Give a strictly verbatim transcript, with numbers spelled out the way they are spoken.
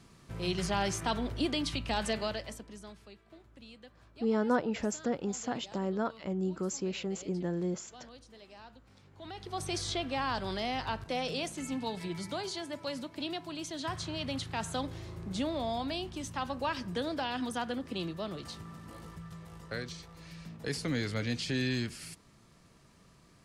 Eles já estavam identificados e agora essa prisão foi cumprida. We are not interested in such dialogue and negotiations in the list. Boa noite, delegado. Como é que vocês chegaram, né, até esses envolvidos? Dois dias depois do crime, a polícia já tinha a identificação de um homem que estava guardando a arma usada no crime. Boa noite. É isso mesmo. A gente